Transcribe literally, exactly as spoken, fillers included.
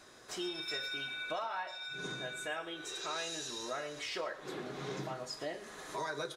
fifteen fifty, but that sound means time is running short. So we'll do a final spin. All right, let's